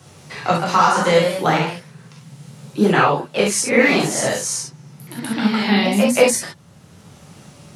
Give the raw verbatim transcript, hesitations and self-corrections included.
of positive, like, you know, experiences. Okay. It's, it's